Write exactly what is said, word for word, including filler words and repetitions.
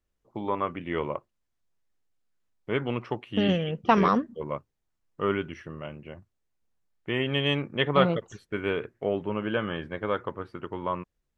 kullanabiliyorlar. Ve bunu çok iyi Hmm, şekilde tamam. yapıyorlar. Öyle düşün bence. Beyninin ne kadar Evet. kapasitede olduğunu bilemeyiz. Ne kadar kapasitede kullandığını